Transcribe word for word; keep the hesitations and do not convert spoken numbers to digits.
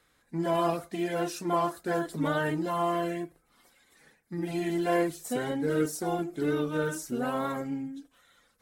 Nach dir schmachtet mein Leib, wie lechzendes und dürres Land.